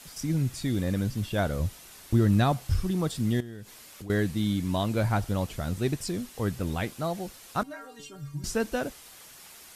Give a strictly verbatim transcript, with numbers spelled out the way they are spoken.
season two in Enemies in Shadow, we are now pretty much near where the manga has been all translated to, or the light novel. I'm not really sure who said that,